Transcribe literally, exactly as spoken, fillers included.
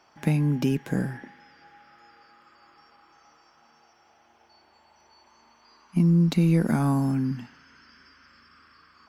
Bring deeper into your own